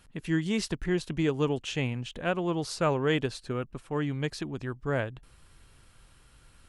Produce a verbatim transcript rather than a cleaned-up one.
If your yeast appears to be a little changed, add a little saleratus to it before you mix it with your bread.